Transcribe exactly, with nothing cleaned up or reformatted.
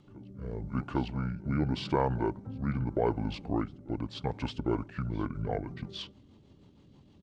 Uh, because we, we understand that reading the Bible is great, but it's not just about accumulating knowledge. It's